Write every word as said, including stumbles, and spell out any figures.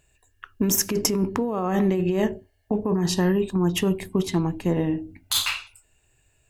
Msikiti Mkuu wa Wandegea upo mashariki mwa Chuo Kikuu cha Makerere.